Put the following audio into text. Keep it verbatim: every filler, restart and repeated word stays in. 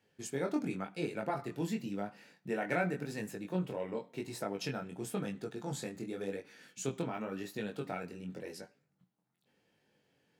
vi ho spiegato prima, e la parte positiva della grande presenza di controllo che ti stavo accennando in questo momento, che consente di avere sotto mano la gestione totale dell'impresa.